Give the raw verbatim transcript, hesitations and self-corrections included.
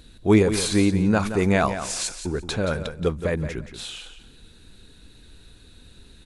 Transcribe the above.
We have seen nothing else, returned the Vengeance.